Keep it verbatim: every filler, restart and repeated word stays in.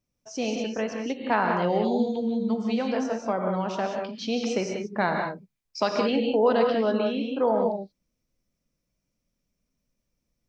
ciência para explicar, né? Ou não, não, não viam dessa forma, não achavam que tinha que ser explicado. Só queriam impor aquilo ali e pronto.